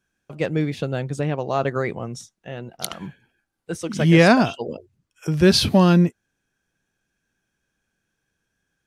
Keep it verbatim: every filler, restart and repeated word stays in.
getting movies from them because they have a lot of great ones. And um, this looks like yeah, a special one. This one